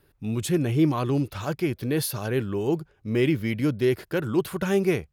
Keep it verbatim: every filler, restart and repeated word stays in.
مجھے نہیں معلوم تھا کہ اتنے سارے لوگ میری ویڈیو دیکھ کر لطف اٹھائیں گے!